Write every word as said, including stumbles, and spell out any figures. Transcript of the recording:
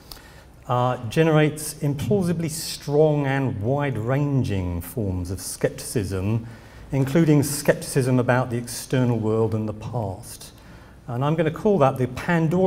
uh, generates implausibly strong and wide-ranging forms of skepticism, including skepticism about the external world and the past. And I'm going to call that the Pandora